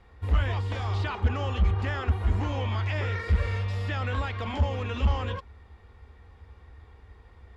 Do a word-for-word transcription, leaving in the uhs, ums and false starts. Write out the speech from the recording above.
Chopping all of you down if you ruin my ass. Sounding like I'm mowing the lawn.